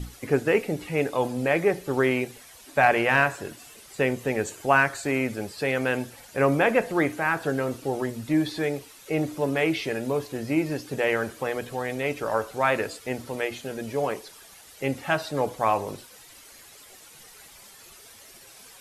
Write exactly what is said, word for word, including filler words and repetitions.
because they contain omega three fatty acids. Same thing as flax seeds and salmon. And omega three fats are known for reducing inflammation, and most diseases today are inflammatory in nature. Arthritis, inflammation of the joints, intestinal problems.